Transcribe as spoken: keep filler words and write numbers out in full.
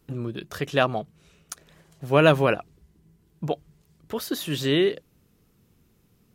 Mood, très clairement. Voilà, voilà. Bon, pour ce sujet,